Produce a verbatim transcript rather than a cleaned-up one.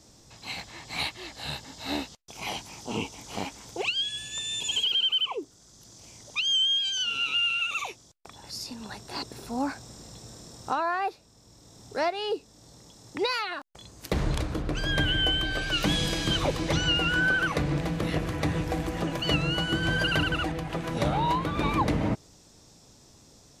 I've seen them like that before. All right, ready, now!